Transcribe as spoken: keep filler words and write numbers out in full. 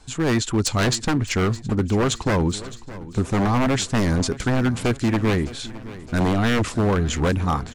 is raised to its highest temperature with the doors closed. The thermometer stands at three hundred fifty degrees, and the iron floor is red hot.